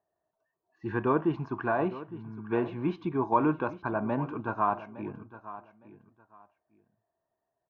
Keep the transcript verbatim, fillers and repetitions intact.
Sie verdeutlichen zugleich, welche wichtige Rolle das Parlament und der Rat spielen.